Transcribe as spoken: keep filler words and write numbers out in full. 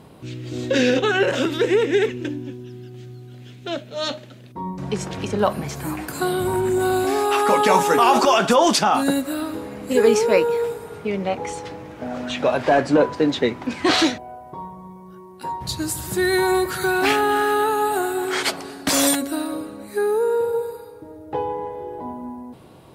I love it. It's, it's a lot messed up. I've got a girlfriend. I've got a daughter. You look really sweet. You and Lex. She got her dad's looks, didn't she? I just feel crushed without you.